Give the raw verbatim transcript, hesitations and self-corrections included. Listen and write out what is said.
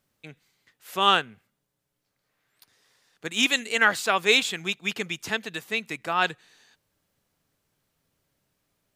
fun. But even in our salvation, we, we can be tempted to think that God